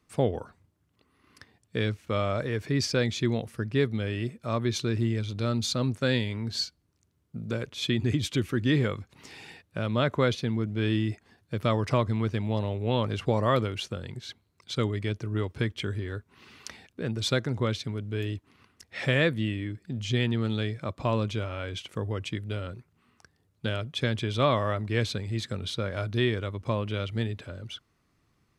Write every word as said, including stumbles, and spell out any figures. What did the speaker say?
for. If uh, if he's saying she won't forgive me, obviously he has done some things that she needs to forgive. Uh, my question would be, if I were talking with him one-on-one, is what are those things? So we get the real picture here. And the second question would be, have you genuinely apologized for what you've done? Now, chances are, I'm guessing he's going to say, I did. I've apologized many times.